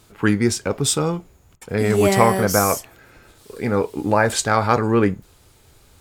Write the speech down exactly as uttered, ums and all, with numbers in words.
previous episode, and yes. we're talking about, you know, lifestyle, how to really